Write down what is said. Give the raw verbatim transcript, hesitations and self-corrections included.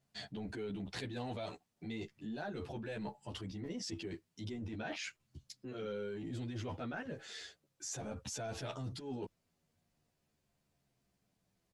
Donc, euh, donc très bien, on va. Mais là, le problème entre guillemets, c'est que ils gagnent des matchs, mmh. euh, ils ont des joueurs pas mal. Ça va, ça va faire un tour.